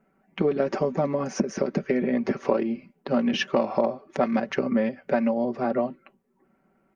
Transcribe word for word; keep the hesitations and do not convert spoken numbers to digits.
دولت‌ها و مؤسسات غیرانتفاعی، دانشگاه‌ها و مجامع و نوآوران